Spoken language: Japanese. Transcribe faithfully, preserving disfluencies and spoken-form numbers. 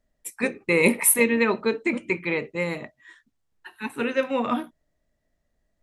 作って、エクセルで送ってきてくれて、なんかそれでもう、あ